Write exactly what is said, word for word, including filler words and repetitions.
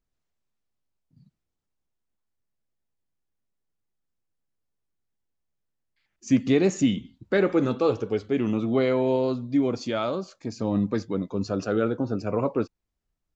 Si quieres, sí, pero pues no todos. Te puedes pedir unos huevos divorciados que son, pues bueno, con salsa verde, con salsa roja, pero